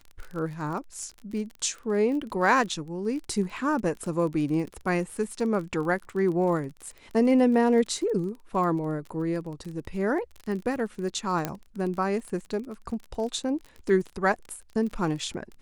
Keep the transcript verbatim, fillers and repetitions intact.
perhaps, be trained gradually to habits of obedience by a system of direct rewards, and in a manner, too, far more agreeable to the parent and better for the child than by a system of compulsion through threats and punishment.